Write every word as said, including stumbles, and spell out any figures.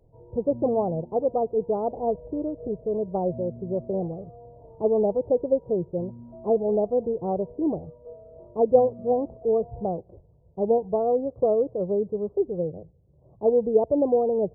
Position wanted. I would like a job as tutor, teacher, and advisor to your family. I will never take a vacation. I will never be out of humor. I don't drink or smoke. I won't borrow your clothes or raid your refrigerator. I will be up in the morning as